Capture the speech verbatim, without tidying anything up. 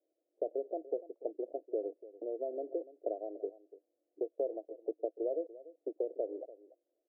Se aprecian por sus complejas flores, normalmente fragantes, de formas espectaculares y corta vida.